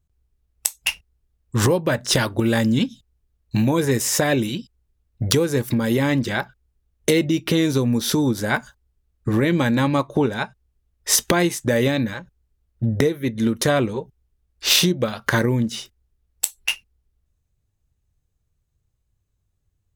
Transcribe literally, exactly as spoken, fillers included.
Robert Kyagulanyi, Moses Sali, Joseph Mayanja, Eddie Kenzo Musuuza, Rema Namakula, Spice Diana, David Lutalo, Shiba Karungi.